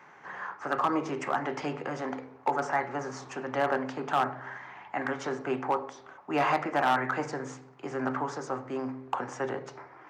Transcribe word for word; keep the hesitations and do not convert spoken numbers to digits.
for the committee to undertake urgent oversight visits to the Durban, Cape Town and Richards Bay ports. We are happy that our request is in the process of being considered.